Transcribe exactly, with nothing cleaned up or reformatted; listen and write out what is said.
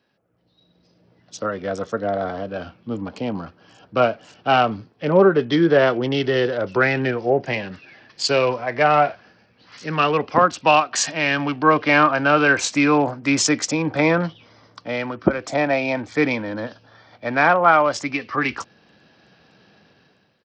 Sorry, guys, I forgot I had to move my camera. But um, in order to do that, we needed a brand new oil pan. So I got in my little parts box and we broke out another steel D sixteen pan and we put a ten A N fitting in it. And that allowed us to get pretty close.